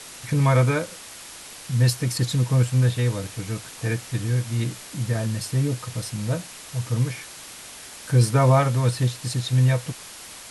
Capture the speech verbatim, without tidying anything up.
İki numarada meslek seçimi konusunda şey var. Çocuk tereddüt ediyor. Bir ideal mesleği yok kafasında oturmuş. Kızda vardı, o seçti, seçimini yaptık.